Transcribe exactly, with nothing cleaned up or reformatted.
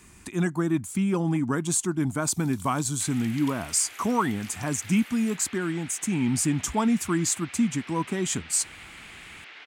Integrated fee-only registered investment advisors in the U S, Corient has deeply experienced teams in twenty-three strategic locations.